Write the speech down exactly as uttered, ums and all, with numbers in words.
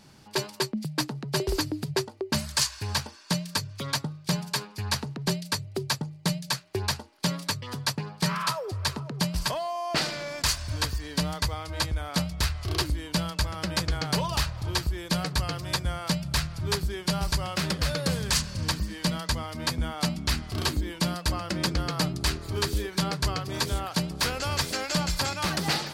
Exclusive, not for me now.